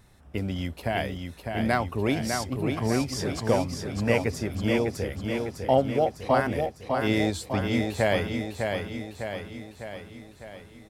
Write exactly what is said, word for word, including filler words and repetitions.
In the U K, in the U K, and now Greece, now Greece, Greece has gone negative yielding. yielding. On what planet is the U K? U K, U K, U K, U K, U K.